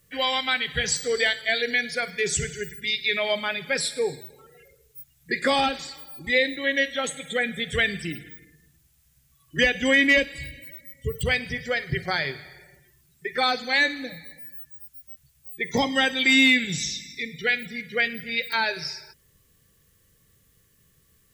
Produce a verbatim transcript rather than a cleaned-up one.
to our manifesto, there are elements of this which would be in our manifesto. Because we ain't doing it just to twenty twenty. We are doing it to twenty twenty-five. Because when the comrade leaves in twenty twenty as